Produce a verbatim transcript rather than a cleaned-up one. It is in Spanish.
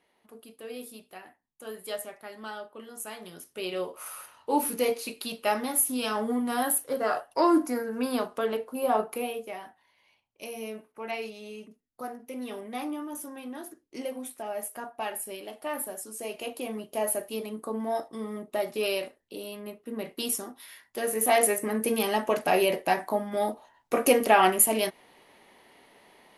un poquito viejita, entonces ya se ha calmado con los años, pero uff, de chiquita me hacía unas, era, oh Dios mío, ponle cuidado que ella, eh, por ahí, cuando tenía un año más o menos, le gustaba escaparse de la casa. Sucede que aquí en mi casa tienen como un taller en el primer piso, entonces a veces mantenían la puerta abierta como porque entraban y salían